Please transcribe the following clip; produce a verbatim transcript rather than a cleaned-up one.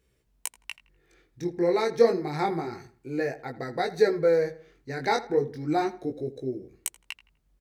Dukplɔla John Mahama le agbagba dzem be yeagakplɔ du la kokoko.